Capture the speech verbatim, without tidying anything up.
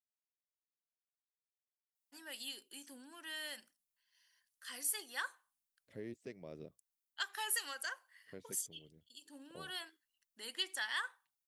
아니면 이, 이 동물은 갈색이야? 갈색 맞아. 아, 갈색 맞아? 갈색 혹시 동물이야. 이 어, 동물은 네 글자야?